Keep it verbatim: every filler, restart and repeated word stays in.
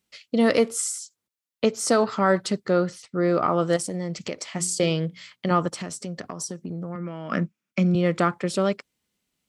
You know, it's it's so hard to go through all of this and then to get testing and all the testing to also be normal. And and you know, doctors are like,